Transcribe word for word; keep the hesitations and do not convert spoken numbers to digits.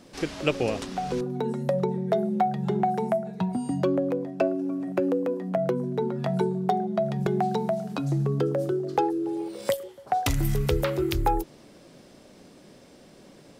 Ano po ah?